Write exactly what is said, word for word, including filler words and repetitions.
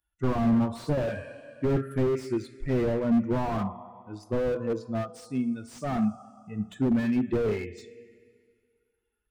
Geronimo said, "Your face is pale and drawn, as though it has not seen the sun in too many days."